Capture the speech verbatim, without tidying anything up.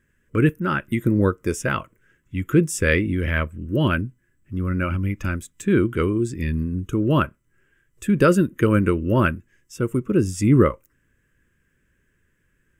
But if not, you can work this out. You could say you have one, and you want to know how many times two goes into one. two doesn't go into one, so if we put a zero